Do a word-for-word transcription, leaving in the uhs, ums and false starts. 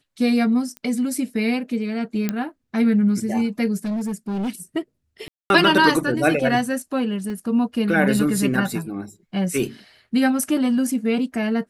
que digamos es Lucifer, que llega a la Tierra. Ay, bueno, no sé Ya. si te gustan los spoilers. No, no Bueno, te no, esto preocupes, ni dale, siquiera dale. es spoilers, es como que el- Claro, de es lo un que se sinapsis trata. nomás. Eso. Sí, Digamos que él es Lucifer y cae a la